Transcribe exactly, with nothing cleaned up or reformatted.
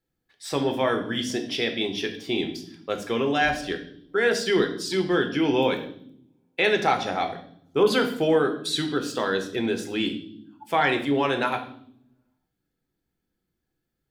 Some of our recent championship teams. Let's go to last year. Brianna Stewart, Sue Bird, Jewell Loyd, and Natasha Howard. Those are four superstars in this league. Fine, if you want to not